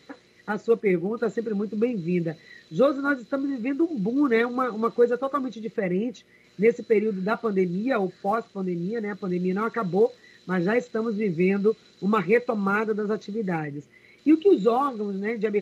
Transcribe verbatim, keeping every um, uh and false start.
A sua pergunta é sempre muito bem-vinda. Josi, nós estamos vivendo um boom, né? uma, uma coisa totalmente diferente nesse período da pandemia, ou pós-pandemia, né? A pandemia não acabou, mas já estamos vivendo uma retomada das atividades. E o que os órgãos, né, de